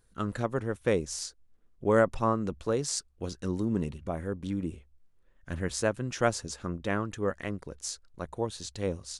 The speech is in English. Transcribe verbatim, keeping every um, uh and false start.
uncovered her face, whereupon the place was illuminated by her beauty, and her seven tresses hung down to her anklets like horses' tails.